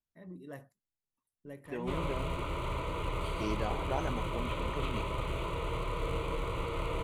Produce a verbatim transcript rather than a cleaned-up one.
Nó bị lệch lệch khái Đúng niệm. đúng. Thì đó đó là một câu chuyện công nghiệp.